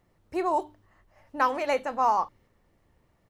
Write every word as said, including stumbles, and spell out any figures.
พี่บุ๊กน้องมีอะไรจะบอก